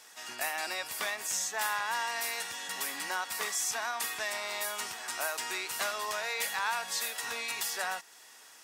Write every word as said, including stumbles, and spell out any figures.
And if inside we not be something, I'll be a way out to please us.